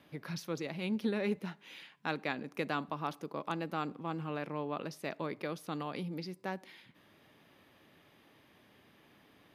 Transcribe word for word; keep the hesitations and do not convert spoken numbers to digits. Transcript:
ja kasvoisia henkilöitä. Älkää nyt ketään pahastuko. Annetaan vanhalle rouvalle se oikeus sanoa ihmisistä, että